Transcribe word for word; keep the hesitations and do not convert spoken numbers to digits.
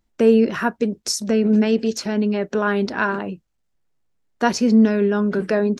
they have been, they may be turning a blind eye. That is no longer going